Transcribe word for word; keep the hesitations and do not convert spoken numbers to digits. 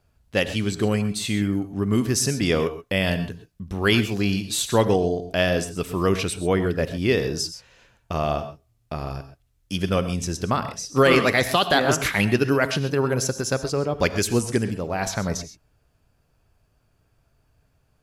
that he was going to remove his symbiote and bravely struggle as the ferocious warrior that he is, uh, uh, even though it means his demise, right? Like, I thought that yeah. was kind of the direction that they were going to set this episode up. Like, this was going to be the last time I see